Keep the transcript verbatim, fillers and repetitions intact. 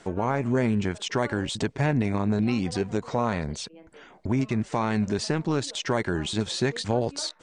a wide range of strikers depending on the needs of the clients. We can find the simplest strikers of six volts,